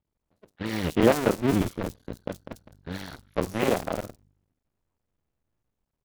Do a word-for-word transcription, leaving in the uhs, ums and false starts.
يلا بينا. فظيع.